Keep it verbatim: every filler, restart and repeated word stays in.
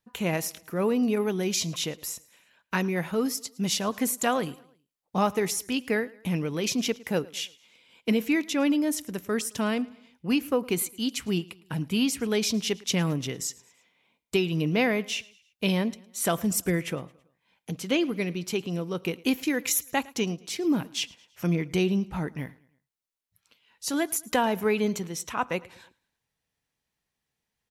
podcast, Growing Your Relationships. I'm your host, Michelle Castelli, author, speaker, and relationship coach. And if you're joining us for the first time, we focus each week on these relationship challenges, dating and marriage, and self and spiritual. And today we're going to be taking a look at if you're expecting too much from your dating partner. So let's dive right into this topic.